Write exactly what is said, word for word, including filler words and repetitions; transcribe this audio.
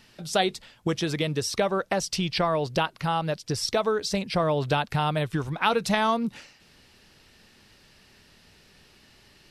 website, which is, again, discover s t charles dot com. That's discover st charles dot com. And if you're from out of town,